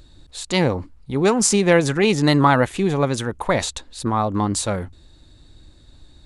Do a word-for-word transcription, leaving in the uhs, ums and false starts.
Still, you will see there is reason in my refusal of his request, smiled Monceux.